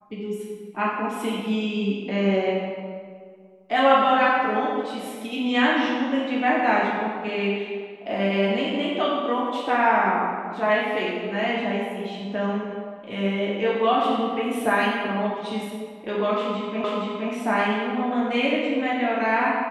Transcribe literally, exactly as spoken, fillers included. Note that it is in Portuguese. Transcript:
rápidos a conseguir é, elaborar prompts que me ajudem de verdade, porque é, nem, nem todo prompt tá, já é feito, né? Já existe. Então, é, eu gosto de pensar em prompts, eu gosto de, de pensar em uma maneira de melhorar